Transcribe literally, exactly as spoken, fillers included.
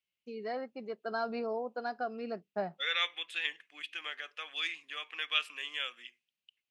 चीज़ है कि जितना भी हो उतना कम ही लगता है। अगर आप मुझसे हिंट पूछते मैं कहता वही जो अपने पास नहीं है अभी।